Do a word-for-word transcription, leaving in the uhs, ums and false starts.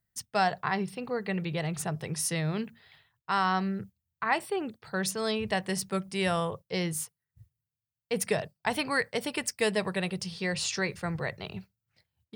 but I think we're going to be getting something soon. Um, I think personally that this book deal is, it's good. I think we're, I think it's good that we're going to get to hear straight from Brittany.